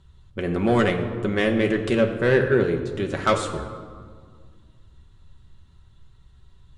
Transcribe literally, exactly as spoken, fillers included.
But in the morning, the man made her get up very early to do the housework.